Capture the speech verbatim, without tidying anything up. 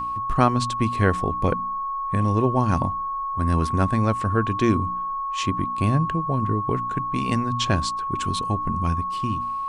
promised to be careful, but in a little while, when there was nothing left for her to do, she began to wonder what could be in the chest which was opened by the key.